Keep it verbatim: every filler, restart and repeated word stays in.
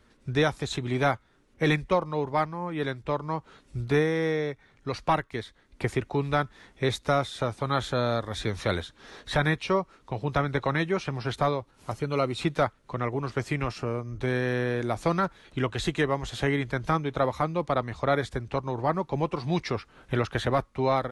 de accesibilidad, el entorno urbano y el entorno de los parques que circundan estas zonas uh, residenciales. Se han hecho conjuntamente con ellos, hemos estado haciendo la visita con algunos vecinos uh, de la zona, y lo que sí que vamos a seguir intentando y trabajando para mejorar este entorno urbano, como otros muchos en los que se va a actuar